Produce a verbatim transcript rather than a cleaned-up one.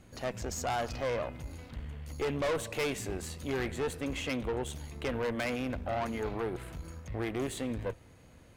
Texas-sized hail. In most cases, your existing shingles can remain on your roof, reducing the